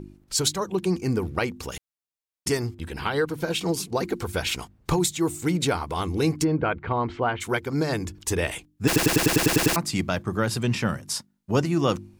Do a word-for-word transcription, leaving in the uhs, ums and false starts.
So start looking in the right place. LinkedIn, you can hire professionals like a professional. Post your free job on linkedin.com slash recommend today. This is brought to you by Progressive Insurance. Whether you love